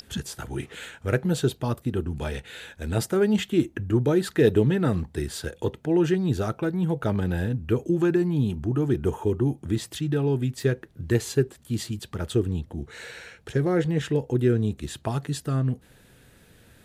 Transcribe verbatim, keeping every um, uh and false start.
představuji. Vraťme se zpátky do Dubaje. Na staveništi dubajské dominanty se od položení základního kamene do uvedení budovy do chodu vystřídalo víc jak deset tisíc pracovníků. Převážně šlo o dělníky z Pákistánu,